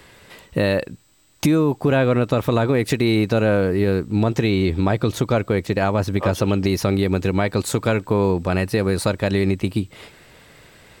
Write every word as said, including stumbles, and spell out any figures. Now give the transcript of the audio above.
त्यो कुरा गर्नतर्फ लाग्यो एकचोटि। तर यो मन्त्री माइकल सुकारको एकचोटि आवास विकास सम्बन्धी सङ्घीय मन्त्री माइकल सुकारको भनाइ चाहिँ अब सरकारले यो नीति कि